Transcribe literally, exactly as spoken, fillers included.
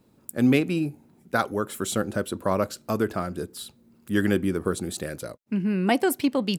And maybe that works for certain types of products. Other times it's you're going to be the person who stands out. Mm-hmm. Might those people be